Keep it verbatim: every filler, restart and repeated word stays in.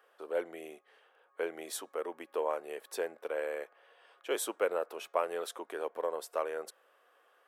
veľmi, veľmi super ubytovanie v centre, čo je super na tom Španielsku, keď ho porovnám s Talianskom.